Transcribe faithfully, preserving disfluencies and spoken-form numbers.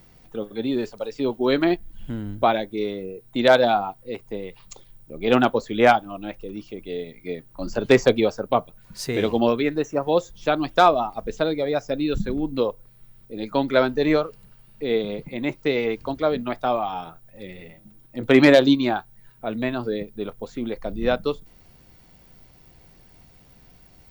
nuestro querido y desaparecido Q M mm. para que tirara este lo que era una posibilidad, no, no es que dije que, que con certeza que iba a ser Papa. Sí. Pero como bien decías vos, ya no estaba, a pesar de que había salido segundo en el cónclave anterior, eh, en este cónclave no estaba eh, en primera línea, al menos de, de los posibles candidatos.